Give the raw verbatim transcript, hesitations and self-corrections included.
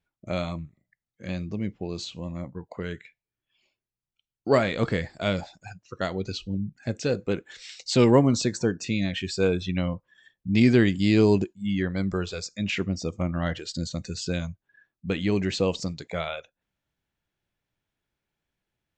Um, and let me pull this one up real quick. Right. Okay. I had forgot what this one had said, but so Romans six thirteen actually says, you know, neither yield ye your members as instruments of unrighteousness unto sin, but yield yourselves unto God.